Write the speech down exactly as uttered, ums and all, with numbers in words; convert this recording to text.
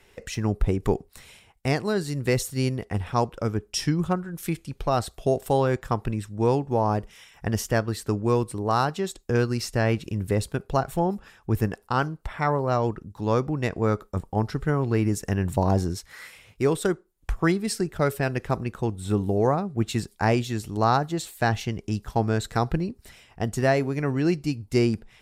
exceptional people. Antler has invested in and helped over two hundred fifty plus portfolio companies worldwide and established the world's largest early stage investment platform with an unparalleled global network of entrepreneurial leaders and advisors. He also previously co-founded a company called Zalora, which is Asia's largest fashion e-commerce company. And today we're going to really dig deep